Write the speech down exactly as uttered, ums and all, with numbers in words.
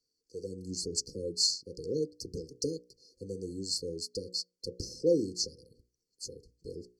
They then use those cards that they like to build a deck, and then they use those decks to play each other. So build